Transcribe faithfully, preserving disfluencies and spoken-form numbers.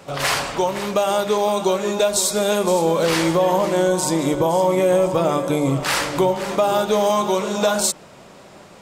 گنبد و گلدسته و ایوان زیبای بقیع، گنبد و گلدسته